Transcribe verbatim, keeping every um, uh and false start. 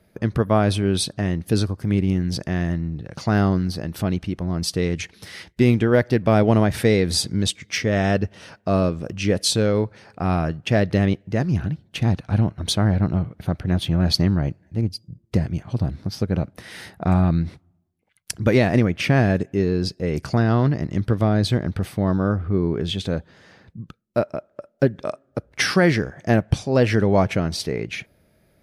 improvisers and physical comedians and clowns and funny people on stage, being directed by one of my faves, Mister Chad of Jetso, uh, Chad Dami- Damiani? Chad, I don't, I'm sorry, I don't know if I'm pronouncing your last name right. I think it's Damiani. Hold on, let's look it up. Um, but yeah, anyway, Chad is a clown, an improviser, and performer who is just a, a, a, a, a treasure and a pleasure to watch on stage.